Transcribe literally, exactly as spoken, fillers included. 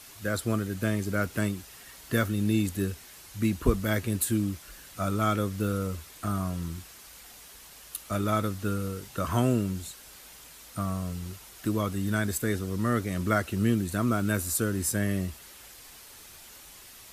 that's one of the things that I think definitely needs to be put back into a lot of the um, a lot of the the homes um, throughout the United States of America and black communities. I'm not necessarily saying